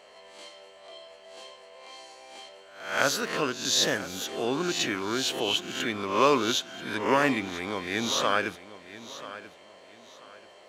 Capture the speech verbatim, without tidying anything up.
As the color descends, all the material is forced between the rollers through the grinding ring on the inside of